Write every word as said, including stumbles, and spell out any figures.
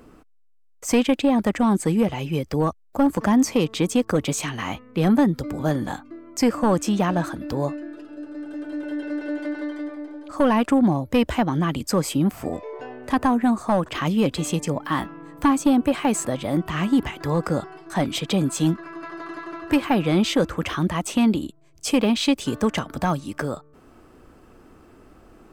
随着这样的状子越来越多，官府干脆直接搁置下来，连问都不问了，最后积压了很多。后来朱某被派往那里做巡抚，他到任后查阅这些旧案，发现被害死的人达一百多个，很是震惊。被害人涉途长达千里，却连尸体都找不到一个。